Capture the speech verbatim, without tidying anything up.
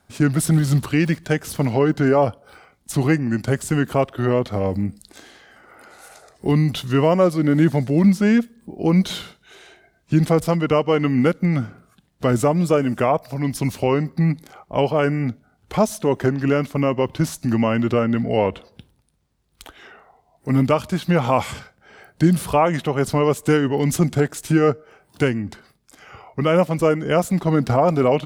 hier ein bisschen diesen Predigttext von heute, ja, zu ringen, den Text, den wir gerade gehört haben. Und wir waren also in der Nähe vom Bodensee und jedenfalls haben wir da bei einem netten Beisammensein im Garten von unseren Freunden auch einen Pastor kennengelernt von einer Baptistengemeinde da in dem Ort. Und dann dachte ich mir, ha, den frage ich doch jetzt mal, was der über unseren Text hier denkt. Und einer von seinen ersten Kommentaren, der lautet